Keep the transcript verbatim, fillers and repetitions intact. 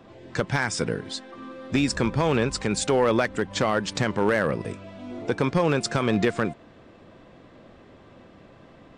Capacitors. These components can store electric charge temporarily. The components come in different